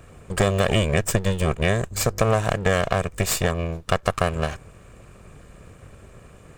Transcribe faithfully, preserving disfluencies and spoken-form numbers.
gak nggak ingat sejujurnya, setelah ada artis yang katakanlah